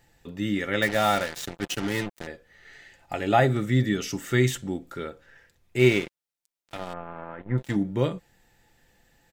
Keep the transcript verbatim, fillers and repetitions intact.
di relegare semplicemente alle live video su Facebook e uh, YouTube